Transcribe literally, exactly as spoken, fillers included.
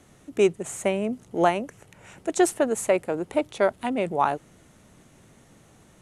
be the same length, but just for the sake of the picture, I made Y